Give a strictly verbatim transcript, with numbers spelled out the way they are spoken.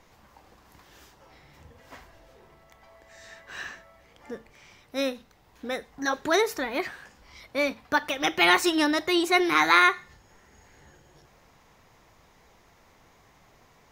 Eh, ¿me, ¿lo puedes traer? Eh, ¿para qué me pegas si yo no te hice nada?